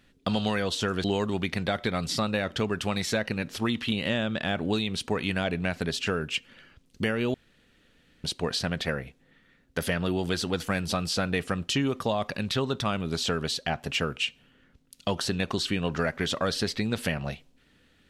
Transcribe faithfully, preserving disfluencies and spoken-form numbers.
A memorial service, Lord, will be conducted on Sunday, October twenty-second at three p.m. at Williamsport United Methodist Church. Burial, Williamsport Cemetery. The family will visit with friends on Sunday from two o'clock until the time of the service at the church. Oaks and Nichols Funeral Directors are assisting the family.